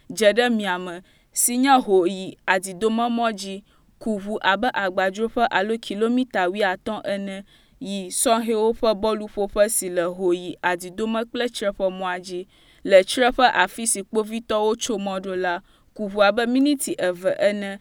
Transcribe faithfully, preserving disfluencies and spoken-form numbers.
dze ɖe miame si nye ho yi adidomemɔ dzi ku ŋu abe agbadroƒe alo kilomita wuiatɔ̃ ene yi sɔhɛwo ƒe bɔluƒoƒe si le ho yi adidome kple tsireƒe mɔa dzi. Le tsireƒe afi si kpovitɔwo tso mɔ ɖo la, ku ŋu abe miniti eve ene